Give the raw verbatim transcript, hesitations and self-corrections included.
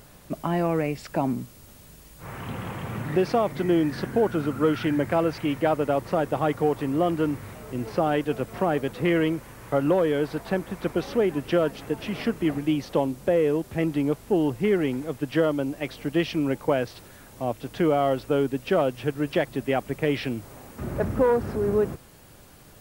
I R A scum. This afternoon, supporters of Roisin McAlliskey gathered outside the High Court in London. Inside, at a private hearing, her lawyers attempted to persuade a judge that she should be released on bail pending a full hearing of the German extradition request. After two hours, though, the judge had rejected the application. Of course, we would